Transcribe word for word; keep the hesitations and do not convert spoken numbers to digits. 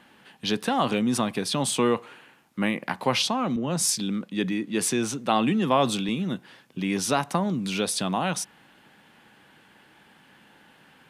j'étais en remise en question sur mais à quoi je sers, moi, s'il y a des, il y a ces, dans l'univers du Lean, les attentes du gestionnaire,